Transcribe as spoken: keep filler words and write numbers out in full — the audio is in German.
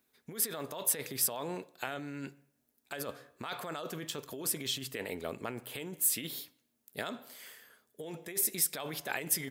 muss ich dann tatsächlich sagen, ähm, also Marko Arnautovic hat große Geschichte in England. Man kennt sich, ja, und das ist, glaube ich, der einzige